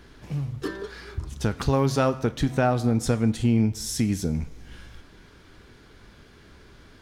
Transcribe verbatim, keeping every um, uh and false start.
to close out the two thousand seventeen season.